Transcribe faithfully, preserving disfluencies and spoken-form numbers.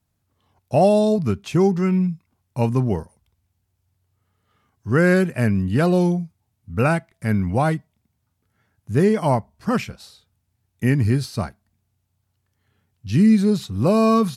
All the children of the world. Red and yellow, black and white, they are precious in his sight. Jesus loves